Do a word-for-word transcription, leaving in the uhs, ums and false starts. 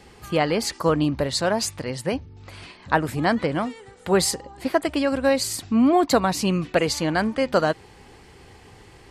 con impresoras tres D. Alucinante, ¿no? Pues fíjate que yo creo que es mucho más impresionante todavía